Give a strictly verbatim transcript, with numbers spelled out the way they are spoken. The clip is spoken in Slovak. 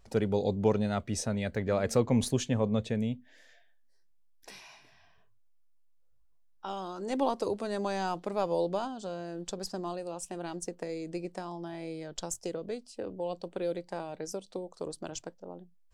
ktorý bol odborne napísaný a tak ďalej, aj celkom slušne hodnotený? Uh, nebola to úplne moja prvá voľba, že čo by sme mali vlastne v rámci tej digitálnej časti robiť. Bola to priorita rezortu, ktorú sme rešpektovali.